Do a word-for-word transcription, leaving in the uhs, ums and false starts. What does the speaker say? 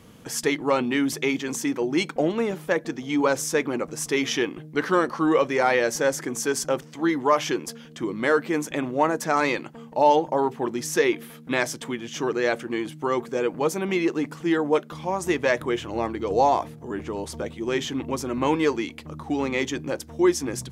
A state-run news agency, the leak only affected the U S segment of the station. The current crew of the I S S consists of three Russians, two Americans, and one Italian. All are reportedly safe. NASA tweeted shortly after news broke that it wasn't immediately clear what caused the evacuation alarm to go off. Original speculation was an ammonia leak, a cooling agent that's poisonous to